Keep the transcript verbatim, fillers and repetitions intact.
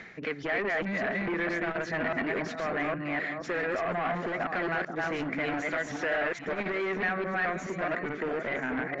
Ik heb juist die ruststand en die ontspanning, zodat het allemaal vlek kan laten zinken. En straks, uh, wie weet het nou met mij, want het is wel een gevoel.